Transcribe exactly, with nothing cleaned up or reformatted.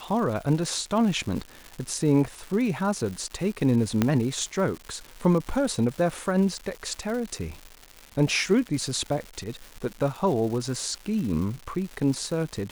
horror and astonishment at seeing three hazards taken in as many strokes from a person of their friend's dexterity, and shrewdly suspected that the whole was a scheme preconcerted